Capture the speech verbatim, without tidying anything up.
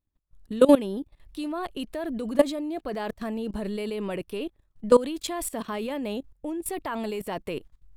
लोणी किंवा इतर दुग्धजन्य पदार्थांनी भरलेले मडके दोरीच्या सहाय्याने उंच टांगले जाते.